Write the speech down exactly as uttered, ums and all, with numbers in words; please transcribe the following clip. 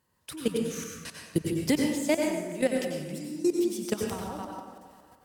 tous les coups. Depuis deux mille sept, le lieu accueille huit mille visiteurs par an.